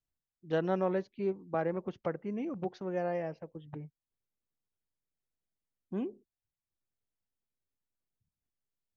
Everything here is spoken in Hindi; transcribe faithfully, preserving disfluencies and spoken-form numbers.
जनरल नॉलेज के बारे में कुछ पढ़ती नहीं हो, बुक्स वगैरह या ऐसा कुछ भी? हम्म।